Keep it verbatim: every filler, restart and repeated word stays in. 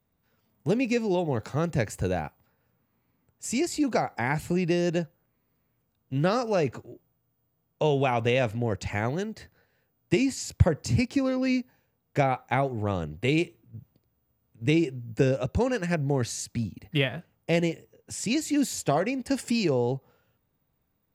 Let me give a little more context to that. C S U got athleted, not like, oh, wow, they have more talent. They particularly got outrun. They, they, the opponent had more speed. Yeah. And it, C S U is starting to feel